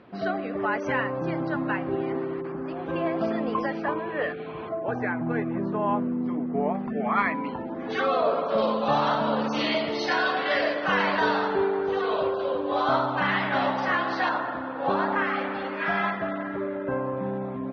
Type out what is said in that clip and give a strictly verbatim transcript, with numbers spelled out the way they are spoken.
生于华夏，见证百年。今天是您的生日，我想对您说，祖国我爱你。祝祖国母亲生日快乐！祝祖国繁荣昌盛，国泰民安。